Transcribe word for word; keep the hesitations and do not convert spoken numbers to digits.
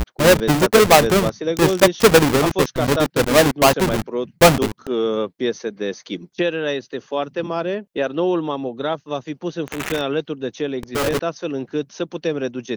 Vasile Goldiș a fost casată nu se mai produc piese de schimb. Cererea este foarte mare, iar noul mamograf va fi pus în funcțiune alături de cel existent, astfel încât să putem reduce